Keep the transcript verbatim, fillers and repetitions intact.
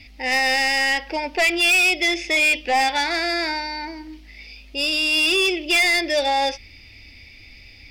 accompagné de ses parents, il viendra